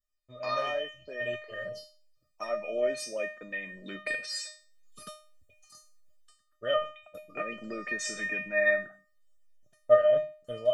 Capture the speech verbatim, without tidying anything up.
I think I've always liked the name Lucas. Really? I think Lucas is a good name. Okay.